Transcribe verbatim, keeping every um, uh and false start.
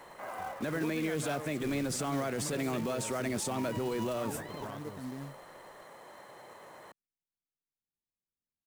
Never in a million years, I think, that me and the songwriter are sitting on a bus writing a song about people we love.